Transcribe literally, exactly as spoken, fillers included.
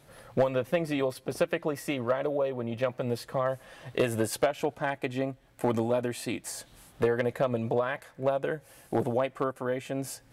One of the things that you'll specifically see right away when you jump in this car is the special packaging for the leather seats. They're going to come in black leather with white perforations